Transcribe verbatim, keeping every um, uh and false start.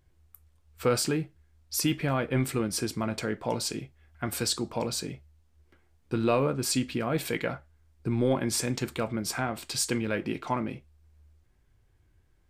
Firstly, C P I influences monetary policy and fiscal policy. The lower the C P I figure, the more incentive governments have to stimulate the economy.